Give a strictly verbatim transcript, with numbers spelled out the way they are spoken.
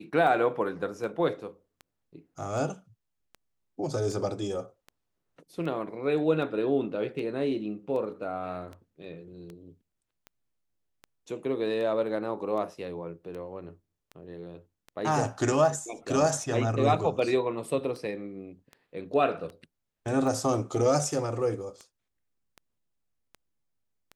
Y claro, por el tercer puesto. A ver, ¿cómo salió ese partido? Es una re buena pregunta, viste que a nadie le importa. el- Yo creo que debe haber ganado Croacia igual, pero bueno, habría que ver. Países, Ah, Croacia, Croacia, Países Bajos Marruecos. perdió con nosotros en, en cuartos. Tenés razón, Croacia, Marruecos.